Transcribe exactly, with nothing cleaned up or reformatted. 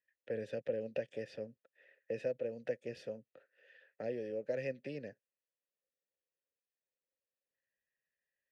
Pero esas preguntas, ¿qué son? Esas preguntas, ¿qué son? Ah, yo digo que Argentina.